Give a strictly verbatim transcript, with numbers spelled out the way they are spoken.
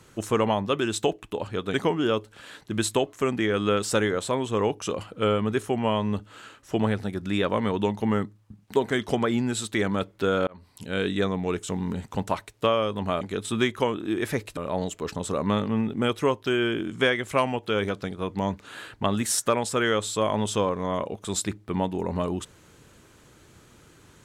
Och för de andra blir det stopp då. Det kommer bli att det blir stopp för en del seriösa annonsörer också. Men det får man, får man helt enkelt leva med. Och de, kommer, de kan ju komma in i systemet eh, genom att liksom kontakta de här. Så det är effekter av annonsbörsen och sådär. Men, men, men jag tror att det, vägen framåt är helt enkelt att man, man listar de seriösa annonsörerna och så slipper man då de här os-